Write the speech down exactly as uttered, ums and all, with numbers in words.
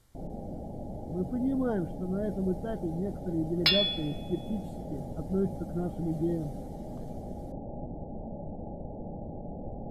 Мы понимаем, что на этом этапе некоторые делегации скептически относятся к нашим идеям.